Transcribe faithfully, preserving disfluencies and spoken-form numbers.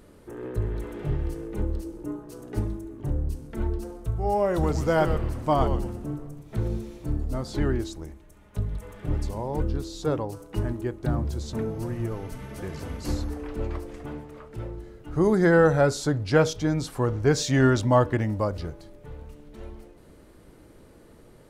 Boy, was that fun. Now seriously, let's all just settle and get down to some real business. Who here has suggestions for this year's marketing budget?